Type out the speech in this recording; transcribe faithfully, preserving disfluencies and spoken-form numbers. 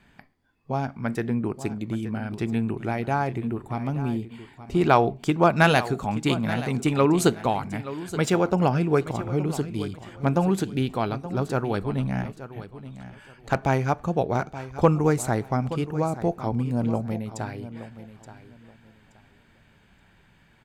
ว่ามันจะดึงดูดสิ่งดีๆมามันจะดึงดูดรายได้ดึงดูดความมั่งมีที่เราคิดว่านั่นแหละคือของจริงนะจริงๆเรารู้สึกก่อนนะไม่ใช่ว่าต้องรอให้รวยก่อนค่อยรู้สึกดีมันต้องรู้สึกดีก่อนแล้วเราจะรวยพูดง่ายๆถัดไปครับเขาบอกว่าคนรวยใส่ความคิดว่าพวกเขามีเงินลงไปในใจ